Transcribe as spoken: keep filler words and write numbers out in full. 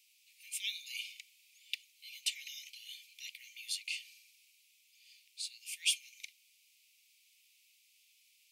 And finally, you can turn on the background music. So the first one